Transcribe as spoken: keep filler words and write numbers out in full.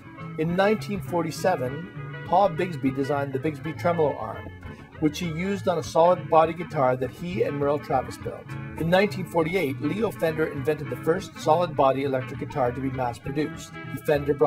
In nineteen forty-seven, Paul Bigsby designed the Bigsby tremolo arm, which he used on a solid body guitar that he and Merle Travis built. In nineteen forty-eight, Leo Fender invented the first solid body electric guitar to be mass produced, the Fender